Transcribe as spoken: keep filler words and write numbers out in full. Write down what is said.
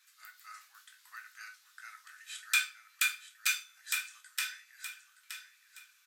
I've uh, worked it quite a bit. We've got it very straight. Got it very straight. Actually, it's looking pretty good. It's looking pretty good.